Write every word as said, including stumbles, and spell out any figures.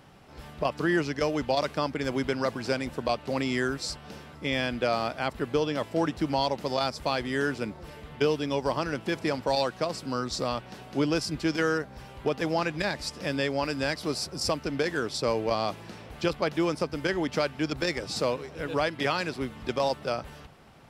About three years ago, we bought a company that we've been representing for about twenty years. And uh, after building our forty-two model for the last five years and building over one hundred fifty of them for all our customers, uh, we listened to their what they wanted next. And they wanted next was something bigger. So uh, just by doing something bigger, we tried to do the biggest. So right behind us, we've developed a